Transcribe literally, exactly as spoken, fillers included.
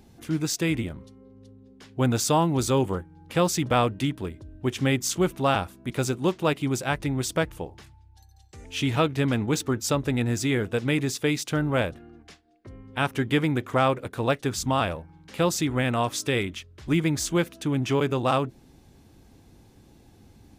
through the stadium. When the song was over, Kelsey bowed deeply, which made Swift laugh because it looked like he was acting respectful. She hugged him and whispered something in his ear that made his face turn red. After giving the crowd a collective smile, Kelsey ran off stage, leaving Swift to enjoy the loud